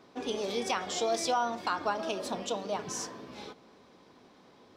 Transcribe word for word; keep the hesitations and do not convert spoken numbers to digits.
庭也是讲说，希望法官可以从重量刑。